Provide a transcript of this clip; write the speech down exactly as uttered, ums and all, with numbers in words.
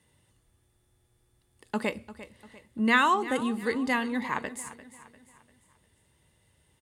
Okay, okay, okay. Now, now that you've written down your habits, habits